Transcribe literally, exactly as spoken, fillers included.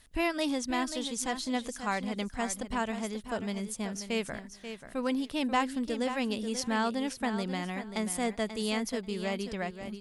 Apparently his master's reception of the card had impressed the powder-headed footman in Sam's favor, for when he came back from delivering it he smiled in a friendly manner and said that the answer would be ready directly.